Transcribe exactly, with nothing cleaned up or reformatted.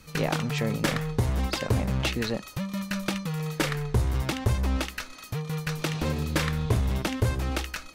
Yeah, I'm sure you knew. So I'm gonna choose it.